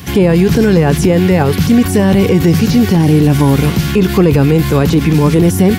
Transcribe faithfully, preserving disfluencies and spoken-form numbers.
che aiutano le aziende a ottimizzare ed efficientare il lavoro. Il collegamento a J P Morgan S M